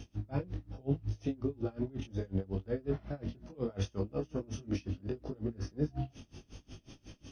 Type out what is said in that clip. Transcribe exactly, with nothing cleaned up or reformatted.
Ben Cold Single Language üzerine buradaydım. Belki ProVersion'dan sorunsuz bir şekilde kurabilirsiniz.